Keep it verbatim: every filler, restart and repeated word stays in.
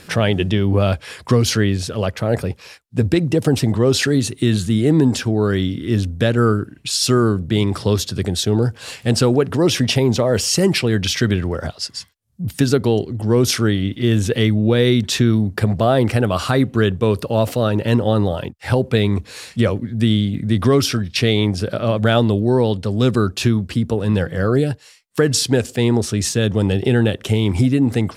trying to do uh, groceries electronically. The big difference in groceries is the inventory is better served being close to the consumer. And so what grocery chains are essentially are distributed warehouses. Physical grocery is a way to combine kind of a hybrid, both offline and online, helping, you know, the, the grocery chains around the world deliver to people in their area. Fred Smith famously said when the internet came, he didn't think